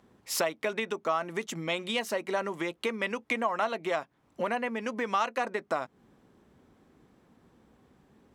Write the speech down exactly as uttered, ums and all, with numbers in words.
Cycle ਦੀ ਦੁਕਾਨ ਵਿੱਚ ਮਹਿੰਗੀਆਂ ਸਾਈਕਲਾਂ ਨੂੰ ਵੇਖ ਕੇ ਮੈਨੂੰ ਘਿਣਾਉਣਾ ਲੱਗਿਆ। ਉਨ੍ਹਾਂ ਨੇ ਮੈਨੂੰ ਬਿਮਾਰ ਕਰ ਦਿੱਤਾ।